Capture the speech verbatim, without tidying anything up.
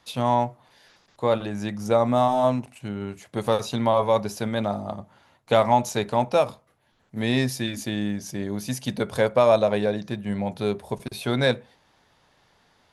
Quoi, les examens, tu, tu peux facilement avoir des semaines à quarante cinquante heures. Mais c'est, c'est, c'est aussi ce qui te prépare à la réalité du monde professionnel.